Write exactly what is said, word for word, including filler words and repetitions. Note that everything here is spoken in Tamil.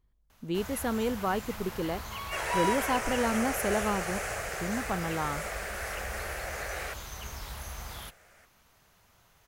வீட்டு சமையல் வாய்க்கு பிடிக்கல, வெளிய சாப்பிடலாம்னா செலவாகும். என்ன பண்ணலாம்?